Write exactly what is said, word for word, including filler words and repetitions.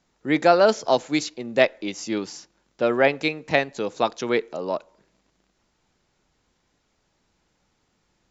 Regardless of which index is used, the ranking tends to fluctuate a lot.